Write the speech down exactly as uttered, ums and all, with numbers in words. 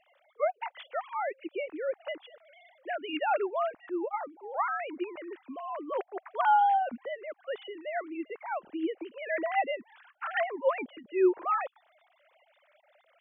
We're extra hard to get your attention. Now these are the ones who are grinding in the small local clubs and they're pushing their music out via the internet, and I am going to do my